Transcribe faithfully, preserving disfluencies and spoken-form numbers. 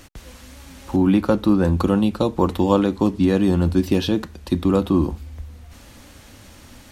Publikatu den kronika Portugaleko Diario de Noticiasek titulatu du.